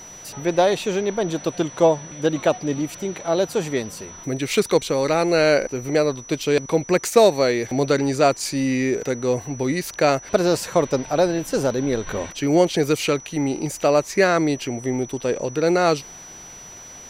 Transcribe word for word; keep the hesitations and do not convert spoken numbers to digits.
Wydaje się, że nie będzie to tylko delikatny lifting, ale coś więcej. Będzie wszystko przeorane. Wymiana dotyczy kompleksowej modernizacji tego boiska. Prezes Horten Areny Cezary Mielko. Czyli łącznie ze wszelkimi instalacjami, czy mówimy tutaj o drenażu.